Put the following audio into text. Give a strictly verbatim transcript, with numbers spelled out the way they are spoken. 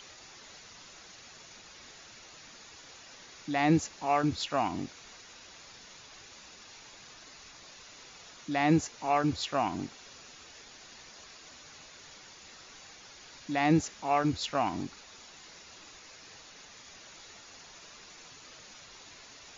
Lance Armstrong. Lance Armstrong. Lance Armstrong.